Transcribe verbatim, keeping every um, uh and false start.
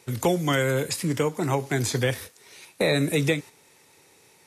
De kom uh, stuurt ook een hoop mensen weg. En ik denk...